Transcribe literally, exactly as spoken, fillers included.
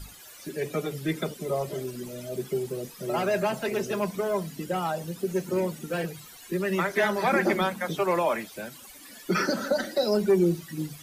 È stato decatturato, ha ricevuto la scala. Vabbè, basta che siamo pronti, dai, mettete pronti, dai. Prima iniziamo. Manca, guarda che manca solo Loris, eh.